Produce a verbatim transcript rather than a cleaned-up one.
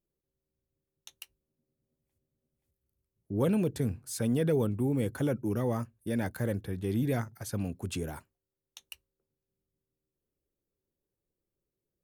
Wani mutum sanye da wando mai kalar ɗorawa yana karanta jarida a saman kujera.